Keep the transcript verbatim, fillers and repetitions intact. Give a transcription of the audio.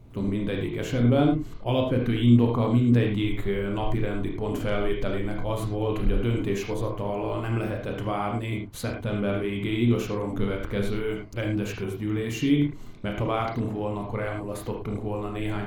mindegyik esetben. Alapvető indoka mindegyik napirendi pont felvételének az volt, hogy a döntéshozatallal nem lehetett várni szeptember végéig, a soron következő rendes közgyűlésig, mert ha vártunk volna, akkor elmulasztottunk volna néhány